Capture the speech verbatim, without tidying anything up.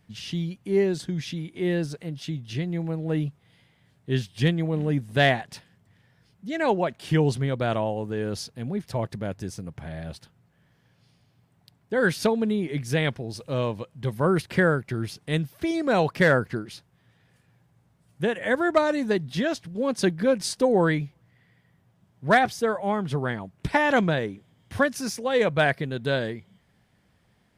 she is who she is, and she genuinely is genuinely that. You know what kills me about all of this, and we've talked about this in the past. There are so many examples of diverse characters and female characters that everybody that just wants a good story wraps their arms around. Padme, Princess Leia back in the day.